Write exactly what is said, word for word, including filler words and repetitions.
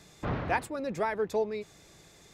That's when the driver told me